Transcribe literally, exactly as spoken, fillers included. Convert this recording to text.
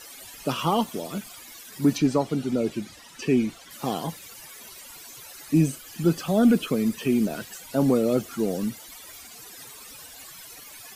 The half-life, which is often denoted T half, is the time between T max and where I've drawn